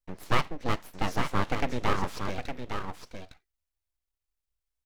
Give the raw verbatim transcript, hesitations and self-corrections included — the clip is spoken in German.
zweiten Platz der sofortige Wiederaufstieg.